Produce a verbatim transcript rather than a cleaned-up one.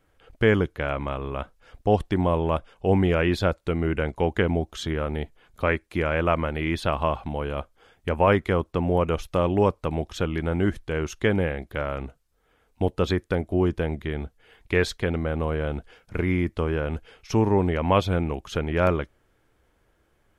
pelkäämällä, pohtimalla omia isättömyyden kokemuksiani, kaikkia elämäni isähahmoja ja vaikeutta muodostaa luottamuksellinen yhteys keneenkään. Mutta sitten kuitenkin keskenmenojen, riitojen, surun ja masennuksen jälkeen